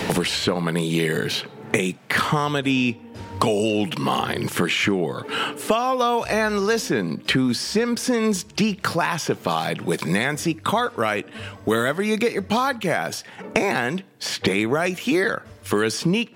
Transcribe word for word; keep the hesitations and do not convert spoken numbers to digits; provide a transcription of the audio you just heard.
over so many years. A comedy gold mine for sure. Follow and listen to Simpsons Declassified with Nancy Cartwright wherever you get your podcasts. And stay right here for a sneak